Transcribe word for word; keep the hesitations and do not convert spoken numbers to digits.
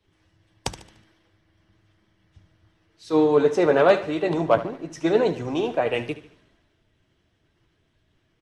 So let's say whenever I create a new button, it's given a unique identity.